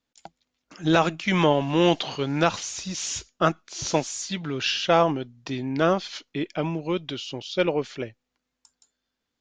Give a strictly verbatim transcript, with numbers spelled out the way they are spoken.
L'argument montre Narcisse insensible aux charmes des nymphes et amoureux de son seul reflet.